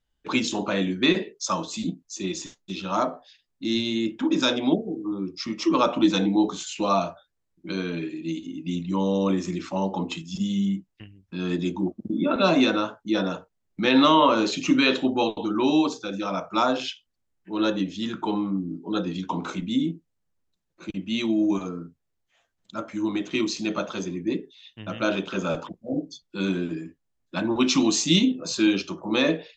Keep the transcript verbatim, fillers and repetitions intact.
prix ne sont pas élevés, ça aussi, c'est c'est gérable. Et tous les animaux, euh, tu, tu verras tous les animaux, que ce soit euh, les, les lions, les éléphants, comme tu dis, Mhm. euh, les gorilles, il y en a, il y en a, il y en a. Maintenant, euh, si tu veux être au bord de l'eau, c'est-à-dire à la plage, on a des villes comme, on a des villes comme Kribi, Kribi où euh, la pluviométrie aussi n'est pas très élevée. La Mhm. plage est très attrayante. Euh, la nourriture aussi, parce que je te promets,